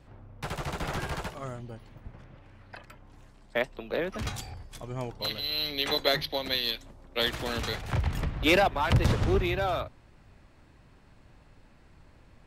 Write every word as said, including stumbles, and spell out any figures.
Alright, I'm back. है तुम गए थे? अभी हाँ वो कॉल है। नीमो बैक स्पॉन में ही है, राइट कॉर्नर पे। ये रहा मार दे शकूर, ये रहा।